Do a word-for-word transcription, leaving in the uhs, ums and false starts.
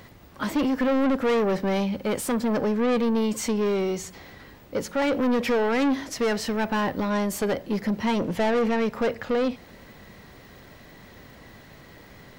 I think you can all agree with me, it's something that we really need to use. It's great when you're drawing to be able to rub out lines so that you can paint very, very quickly.